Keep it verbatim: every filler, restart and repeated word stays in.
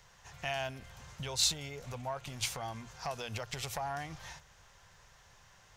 and you'll see the markings from how the injectors are firing.